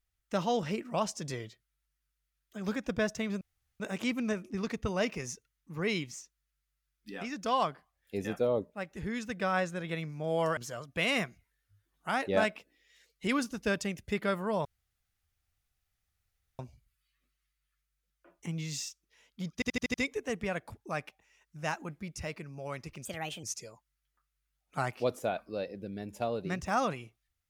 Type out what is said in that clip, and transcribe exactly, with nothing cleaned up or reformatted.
the whole Heat roster, dude. Like, look at the best teams. In, like, even the, you look at the Lakers, Reeves. Yeah. He's a dog. He's yeah. a dog. Like, who's the guys that are getting more themselves? Bam. Right? Yeah. Like, he was the thirteenth pick overall. And you just, you th- think that they'd be able to, like, that would be taken more into consideration still. Like, what's that? Like, the mentality? Mentality.